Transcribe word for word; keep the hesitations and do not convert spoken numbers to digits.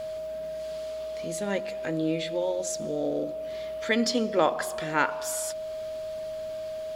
These are like unusual, small printing blocks, perhaps.